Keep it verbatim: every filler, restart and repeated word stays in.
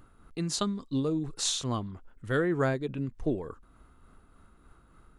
in some low slum, very ragged and poor.